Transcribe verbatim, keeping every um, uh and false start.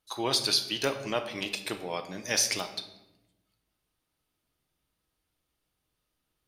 Kurs des wieder unabhängig gewordenen Estland.